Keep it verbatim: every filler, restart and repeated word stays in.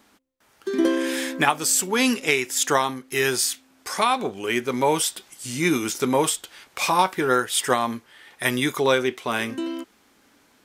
Now the swing eighth strum is probably the most used, the most popular strum and ukulele playing